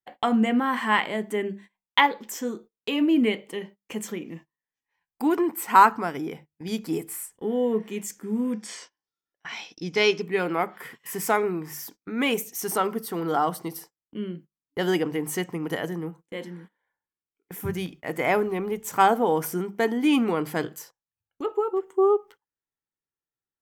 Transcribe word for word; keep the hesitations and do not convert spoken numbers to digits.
og med mig har jeg den altid eminente Katrine. Guten Tag, Marie. Wie geht's? Oh, geht's gut. Ej, i dag, det bliver jo nok sæsonens mest sæsonbetonede afsnit. Mm. Jeg ved ikke, om det er en sætning, men det er det nu. Det er det nu. Fordi at det er jo nemlig tredive år siden Berlinmuren faldt. Wup, wup, wup, wup.